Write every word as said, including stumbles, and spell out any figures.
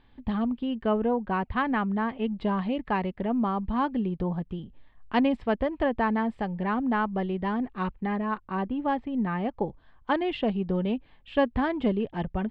धाम કી ગૌરવ ગાથા નામના એક જાહેર કાર્યક્રમમાં ભાગ લીધો હતી અને સ્વતંત્રતાના સંગ્રામના બલિદાન આપનારા આદિવાસી નાયકો અને શહીદોને શ્રદ્ધાંજલિ અર્પણ